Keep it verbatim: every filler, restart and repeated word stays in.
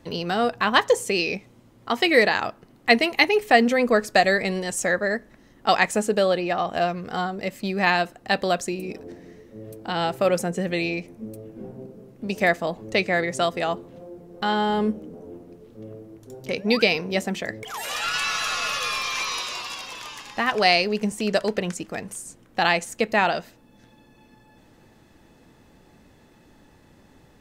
an emote. I'll have to see. I'll figure it out. I think I think Fendrink works better in this server. Oh, accessibility, y'all. Um, um, if you have epilepsy, uh, photosensitivity, be careful. Take care of yourself, y'all. Um, okay, new game. Yes, I'm sure. That way we can see the opening sequence that I skipped out of.